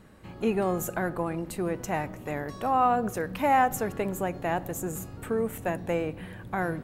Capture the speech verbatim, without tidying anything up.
Eagles are going to attack their dogs or cats or things like that. This is proof that they are